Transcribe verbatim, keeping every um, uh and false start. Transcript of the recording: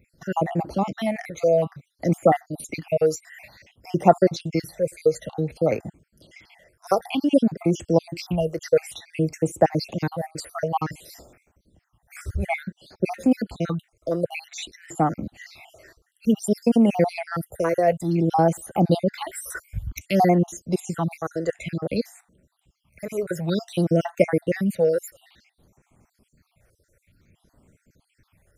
have an appointment, a job, and friends because the coverage used refers to employee. What Indian Bruce Blanche made the choice to move to Spanish Islands for life. Yeah, working a pub on the beach in the sun. He was living in the area of Playa de las Americas, and this is on the island of Tenerife. And he was working like Gary Glenn was.